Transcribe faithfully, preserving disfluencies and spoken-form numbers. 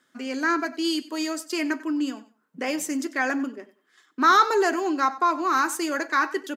அது எல்லாம் பத்தி இப்போ யோசிச்சு என்ன புண்ணியம்? தயவு செஞ்சு கிளம்புங்க. மாமல்லரும் உங்க அப்பாவும் ஆசையோட காத்துட்டு